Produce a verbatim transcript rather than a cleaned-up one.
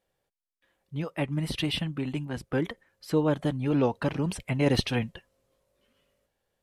New administration building was built, so were the new locker rooms and a restaurant.